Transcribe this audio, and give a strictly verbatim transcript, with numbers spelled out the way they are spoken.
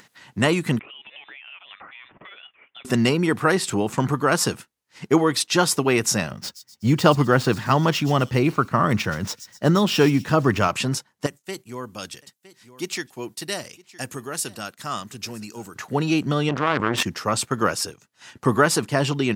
Now you can the Name Your Price tool from Progressive. It works just the way it sounds. You tell Progressive how much you want to pay for car insurance, and they'll show you coverage options that fit your budget. Get your quote today at Progressive dot com to join the over twenty-eight million drivers who trust Progressive. Progressive Casualty